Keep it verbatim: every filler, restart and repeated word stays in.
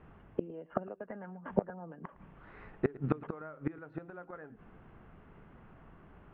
Y eso es lo que tenemos por el momento. Eh, doctora, violación de la cuarentena.